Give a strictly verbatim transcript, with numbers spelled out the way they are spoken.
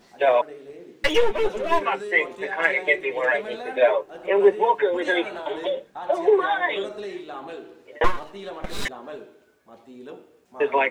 So I use those warm-up things to kind of get me where I need to go. And with Walker, it was like, oh, oh my! It's like